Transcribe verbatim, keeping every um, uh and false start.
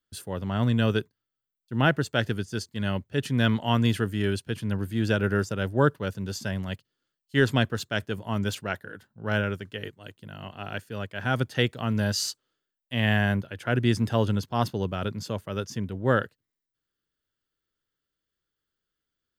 for them. I only know that through my perspective, it's just, you know, pitching them on these reviews, pitching the reviews editors that I've worked with and just saying like, here's my perspective on this record right out of the gate. Like, you know, I feel like I have a take on this and I try to be as intelligent as possible about it. And so far that seemed to work.